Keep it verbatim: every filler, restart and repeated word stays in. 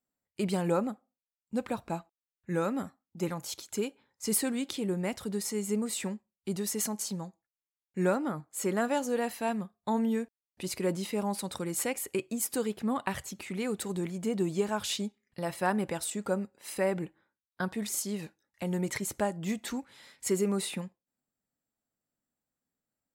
Eh bien l'homme ne pleure pas. L'homme, dès l'Antiquité, c'est celui qui est le maître de ses émotions et de ses sentiments. L'homme, c'est l'inverse de la femme, en mieux, puisque la différence entre les sexes est historiquement articulée autour de l'idée de hiérarchie. La femme est perçue comme faible, impulsive, elle ne maîtrise pas du tout ses émotions.